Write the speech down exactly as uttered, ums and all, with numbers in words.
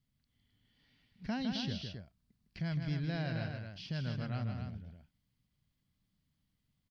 Kanske kan vi lära känna varandra.